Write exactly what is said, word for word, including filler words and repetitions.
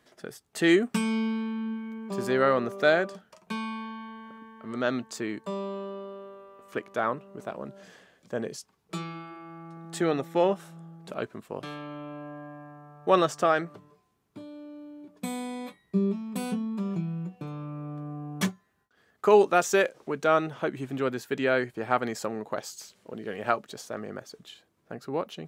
So it's two to zero on the third. And remember to flick down with that one. Then it's two on the fourth to open fourth. One last time. Cool, that's it. We're done. Hope you've enjoyed this video. If you have any song requests or you need any help, just send me a message. Thanks for watching.